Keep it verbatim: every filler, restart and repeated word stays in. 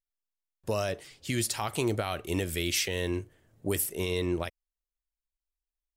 but he was talking about innovation within like